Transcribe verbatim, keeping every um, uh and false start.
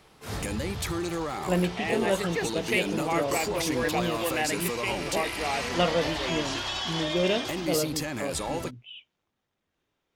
Can they turn it around? La mítica de las antiguas la revisió, millora de les informacions.